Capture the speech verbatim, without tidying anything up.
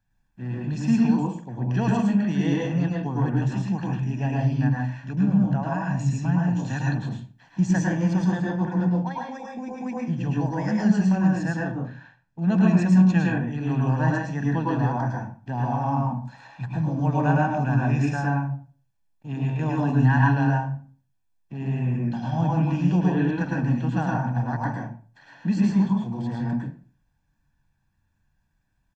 Eh, mis hijos, como yo sí me crié en el pueblo, yo sí corrí gallina, yo me montaba encima de los cerdos. Y salían esos cerdos corriendo, uy, uy, uy, uy, y yo corriendo encima del cerdo. Una experiencia muy chévere, el olor a estiércol de vaca, ya, es como un olor a naturaleza, eh, ordeñarla, eh, no, es muy lindo ver los tratamientos a, a la vaca. Mis hijos, como se llaman,